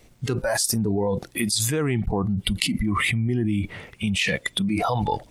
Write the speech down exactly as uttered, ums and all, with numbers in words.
the best in the world, it's very important to keep your humility in check, to be humble.